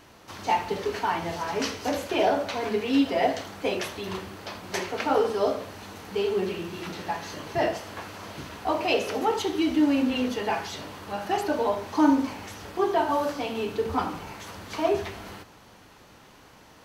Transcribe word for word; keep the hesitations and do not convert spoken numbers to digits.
chapter to finalize, but still, when the reader takes the, the proposal, they will read the introduction first. Okay, so what should you do in the introduction? Well, first of all, context. Put the whole thing into context, okay?